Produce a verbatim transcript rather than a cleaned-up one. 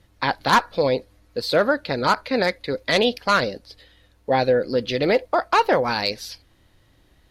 At that point, the server cannot connect to any clients, whether legitimate or otherwise.